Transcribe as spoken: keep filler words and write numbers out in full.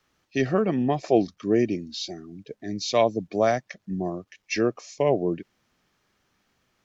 He heard a muffled grating sound and saw the black mark jerk forward.